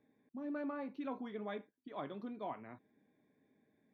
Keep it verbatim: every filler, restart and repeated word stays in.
ไม่ ๆ ๆ ที่เราคุยกันไว้ พี่อ๋อยต้องขึ้นก่อนนะ